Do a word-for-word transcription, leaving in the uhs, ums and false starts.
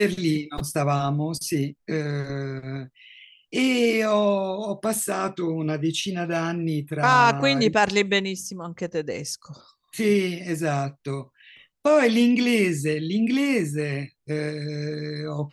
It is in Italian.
Berlino stavamo, sì, eh, e ho, ho passato una decina d'anni Ah, tra... quindi parli benissimo anche tedesco. Sì, esatto. Poi l'inglese, l'inglese, eh, ho